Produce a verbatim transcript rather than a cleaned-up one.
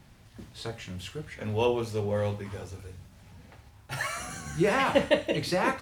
section of Scripture. And woe was the world because of it. Yeah, exactly.